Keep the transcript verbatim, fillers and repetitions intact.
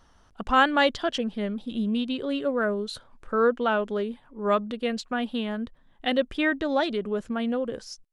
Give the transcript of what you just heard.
Upon my touching him, he immediately arose, purred loudly, rubbed against my hand, and appeared delighted with my notice.